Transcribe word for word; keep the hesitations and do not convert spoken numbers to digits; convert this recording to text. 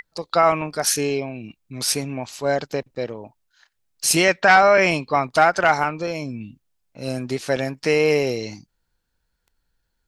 tocado nunca así un, un sismo fuerte, pero sí he estado en, cuando estaba trabajando en, en diferentes